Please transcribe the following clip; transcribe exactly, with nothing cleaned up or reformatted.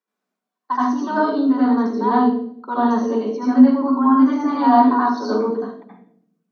Ha sido internacional con la Selección de fútbol de Senegal absoluta.